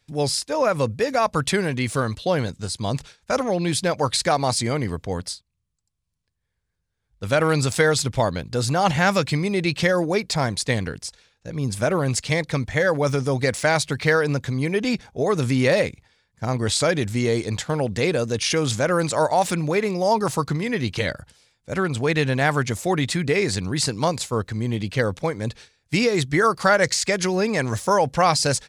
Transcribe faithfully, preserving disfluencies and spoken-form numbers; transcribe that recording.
will still have a big opportunity for employment this month. Federal News Network's Scott Maucione reports. The Veterans Affairs Department does not have a community care wait time standards. That means veterans can't compare whether they'll get faster care in the community or the V A. Congress cited V A internal data that shows veterans are often waiting longer for community care. Veterans waited an average of forty-two days in recent months for a community care appointment. V A's bureaucratic scheduling and referral process